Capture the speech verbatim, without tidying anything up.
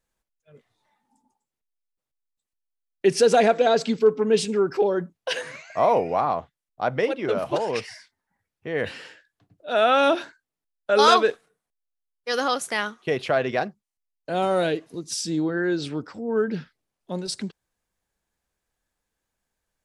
It says I have to ask you for permission to record. Oh, wow. I made what you a fuck? host. Here. Uh, I oh, love it. You're the host now. Okay, try it again. All right. Let's see. Where is record on this computer?